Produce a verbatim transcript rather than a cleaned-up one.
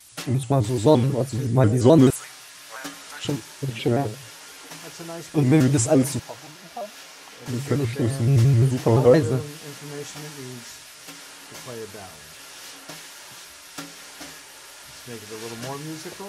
muss mal so Sonne, also mal die Sonne ist schon schön. Und wenn wir das alles so wir können nicht eine super Reise. Let's make it a little more musical.